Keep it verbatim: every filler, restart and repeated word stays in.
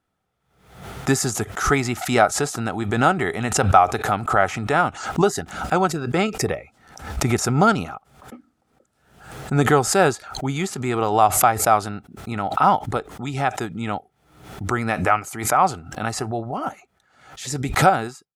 This is the crazy fiat system that we've been under, and it's about to come crashing down. Listen, I went to the bank today to get some money out. And the girl says, we used to be able to allow five thousand dollars, you know, out, but we have to, you know, bring that down to three thousand dollars. And I said, well, why? She said, because